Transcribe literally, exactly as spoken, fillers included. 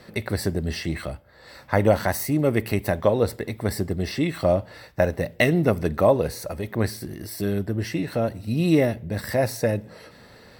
Ikvasa de Mashiach. Haidu achasima v'keita golus be'ikvasa de Mashiach, that at the end of the golus of Ikvasa de Mashiach, yeh bechesed